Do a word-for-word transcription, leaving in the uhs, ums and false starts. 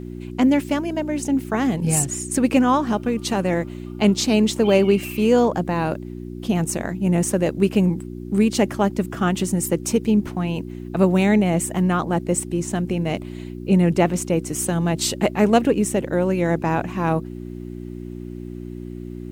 and their family members and friends. Yes. So we can all help each other and change the way we feel about cancer, you know, so that we can reach a collective consciousness, the tipping point of awareness, and not let this be something that, you know, devastates us so much. I, I loved what you said earlier about how